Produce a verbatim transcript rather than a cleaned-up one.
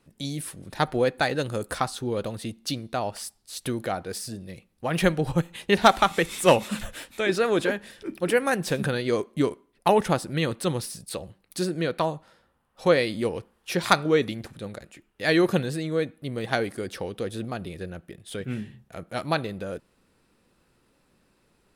衣服，他不会带任何 Karlsruhe 的东西进到 Stuttgart 的室内，完全不会，因为他怕被揍。对，所以我觉得，我觉得曼城可能有有 Ultras 没有这么死忠，就是没有到会有去捍卫领土这种感觉。啊，有可能是因为你们还有一个球队，就是曼联也在那边，所以、嗯、呃曼联的